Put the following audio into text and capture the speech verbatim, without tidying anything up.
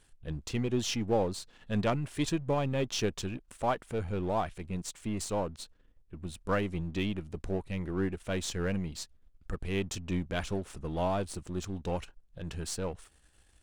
and timid as she was, and unfitted by nature to fight for her life against fierce odds, it was brave indeed of the poor kangaroo to face her enemies, prepared to do battle for the lives of little Dot and herself.